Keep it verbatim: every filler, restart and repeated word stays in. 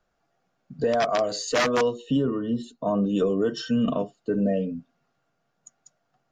There are several theories on the origin of the name.